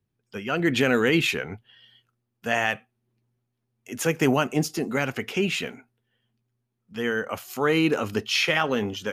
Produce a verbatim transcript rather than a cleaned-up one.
the younger generation that it's like they want instant gratification. They're afraid of the challenge that